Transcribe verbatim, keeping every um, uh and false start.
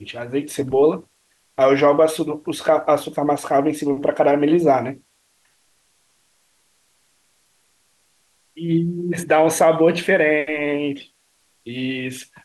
azeite, cebola. Aí eu jogo açu- os ca- açúcar mascavo em cima para caramelizar, né? E isso dá um sabor diferente. Isso.